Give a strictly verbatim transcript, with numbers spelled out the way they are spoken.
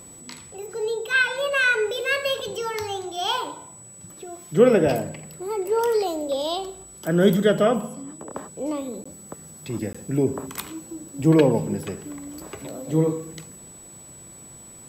इसको निकालिए ना, हम बिना देखे जोड़ लेंगे। जोड़ लगा है? हाँ जोड़ लेंगे। और नहीं जुटा तब? नहीं। ठीक है लो जोड़ो अब अपने से जोड़ो।